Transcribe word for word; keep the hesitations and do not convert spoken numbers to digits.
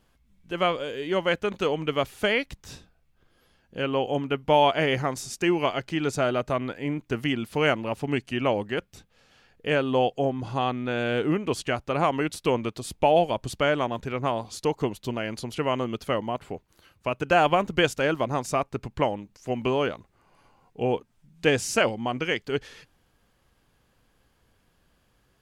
det var, jag vet inte om det var fegt eller om det bara är hans stora akilleshäl att han inte vill förändra för mycket i laget. Eller om han eh, underskattar det här motståndet och spara på spelarna till den här Stockholmsturnén som ska vara nu med två matcher. För att det där var inte bästa elvan han satte på plan från början. Och det såg man direkt.